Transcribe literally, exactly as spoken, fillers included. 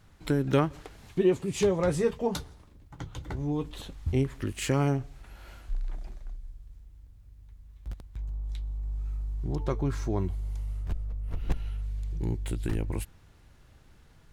Да. Теперь я включаю в розетку. Вот. И включаю. Вот такой фон. Вот это я просто...